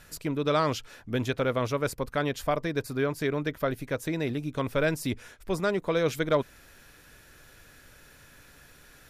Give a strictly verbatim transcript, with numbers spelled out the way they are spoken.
Du Delange. Będzie to rewanżowe spotkanie czwartej decydującej rundy kwalifikacyjnej Ligi Konferencji. W Poznaniu kolejorz wygrał